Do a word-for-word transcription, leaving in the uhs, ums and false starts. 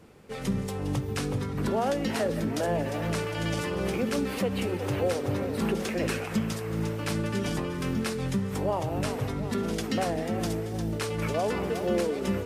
Why has man given such importance to pleasure? Why man throughout the world